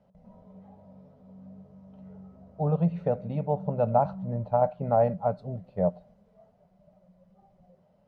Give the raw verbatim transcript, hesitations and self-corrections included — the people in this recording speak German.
Ulrich fährt lieber von der Nacht in den Tag hinein als umgekehrt.